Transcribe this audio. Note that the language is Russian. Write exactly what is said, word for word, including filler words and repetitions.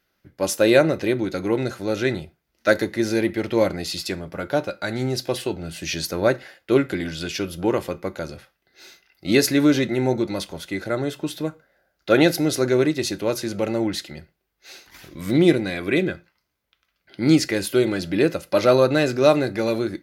постоянно требуют огромных вложений, так как из-за репертуарной системы проката они не способны существовать только лишь за счет сборов от показов. Если выжить не могут московские храмы искусства, то нет смысла говорить о ситуации с барнаульскими. В мирное время низкая стоимость билетов, пожалуй, одна из главных головых